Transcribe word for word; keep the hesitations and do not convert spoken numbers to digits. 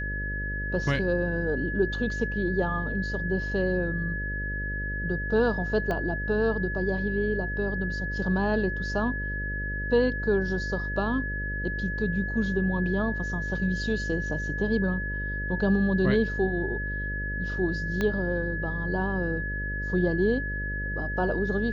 Parce Ouais. que le truc, c'est qu'il y a un une sorte d'effet, hem, de peur, en fait, la la peur de pas y arriver, la peur de me sentir mal et tout ça, fait que je sors pas et puis que du coup je vais moins bien. Enfin, c'est un cercle vicieux, c'est c'est assez terrible, hein. Donc à un moment donné, Ouais. il faut il faut se dire, heu: «Ben là, heu, faut y aller». Bah, pas là aujourd'hui